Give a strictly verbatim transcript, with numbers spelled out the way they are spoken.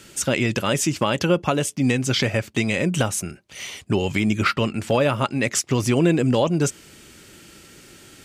Israel dreißig weitere palästinensische Häftlinge entlassen. Nur wenige Stunden vorher hatten Explosionen im Norden des